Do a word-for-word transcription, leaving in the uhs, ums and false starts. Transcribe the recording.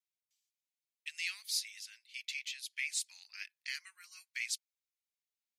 In the off-season, he teaches baseball at Amarillo Baseball.